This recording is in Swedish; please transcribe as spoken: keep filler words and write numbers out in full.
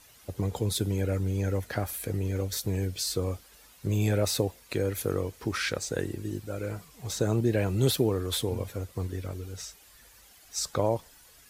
Att man konsumerar mer av kaffe, mer av snus och mera socker för att pusha sig vidare. Och sen blir det ännu svårare att sova för att man blir alldeles skakig